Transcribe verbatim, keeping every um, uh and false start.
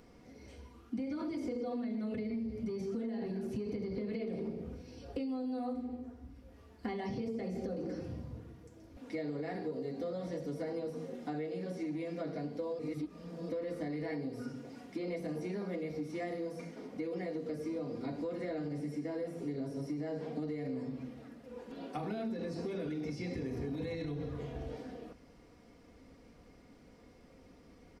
¿De dónde se toma el nombre de Escuela veintisiete de febrero? En honor a la gesta histórica que a lo largo de todos estos años ha venido sirviendo al cantón y sectores aledaños, quienes han sido beneficiarios de una educación acorde a las necesidades de la sociedad moderna. Hablar de la Escuela veintisiete de febrero